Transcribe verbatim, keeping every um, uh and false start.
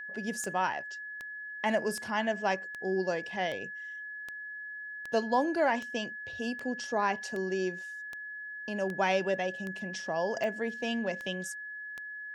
but you've survived. And it was kind of like all okay. The longer I think people try to live in a way where they can control everything, where things